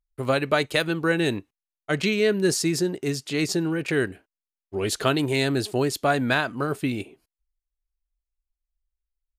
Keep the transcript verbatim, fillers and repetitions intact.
provided by Kevin Brennan. Our G M this season is Jason Richard. Royce Cunningham is voiced by Matt Murphy.